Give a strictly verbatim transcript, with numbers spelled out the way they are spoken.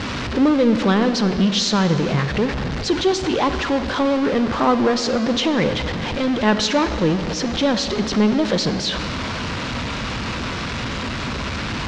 The moving flags on each side of the actor suggest the actual color and progress of the chariot, and abstractly suggest its magnificence.